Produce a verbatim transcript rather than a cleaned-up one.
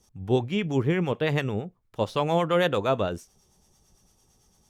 বগী বুঢ়ীৰ মতে হেনো ফচঙৰ দৰে দগাবাজ